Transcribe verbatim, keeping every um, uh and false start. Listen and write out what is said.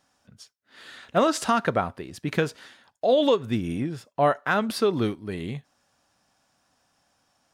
Now let's talk about these, because all of these are absolutely